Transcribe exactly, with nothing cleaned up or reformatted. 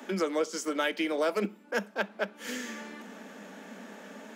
unless it's the nineteen eleven.